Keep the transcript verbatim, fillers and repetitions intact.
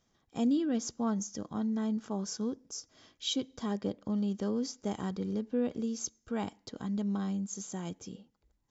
Any response to online falsehoods should target only those that are deliberately spread to undermine society.